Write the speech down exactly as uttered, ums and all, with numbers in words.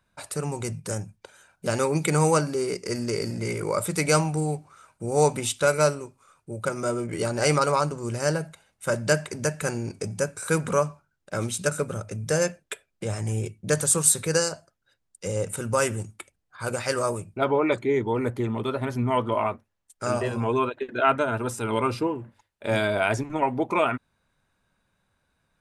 احترمه جدا. يعني ويمكن هو اللي اللي اللي وقفتي جنبه وهو بيشتغل، وكان ما بي- يعني اي معلومه عنده بيقولها لك، فاداك اداك كان اداك خبره، او مش اداك خبره، اداك يعني داتا سورس كده، آه، في البايبنج، حاجه حلوه قوي. لا بقول لك ايه، بقول لك ايه، الموضوع ده احنا لازم نقعد له قعده. اه الليل اه. الموضوع ده كده قعده، انا بس اللي ورايا شغل. آه عايزين نقعد بكره.